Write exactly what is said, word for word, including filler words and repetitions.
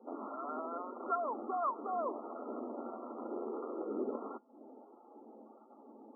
Go, go, go!